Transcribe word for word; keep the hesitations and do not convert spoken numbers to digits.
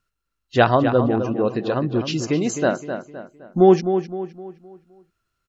جهان و موجودات جهان دو چیز که نیستن. موج